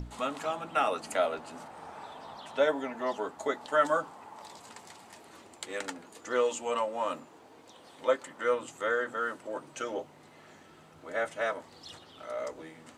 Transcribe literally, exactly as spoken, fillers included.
Uncommon Knowledge College. And today we're going to go over a quick primer in Drills one oh one. Electric drill is a very, very important tool. We have to have them. Uh, we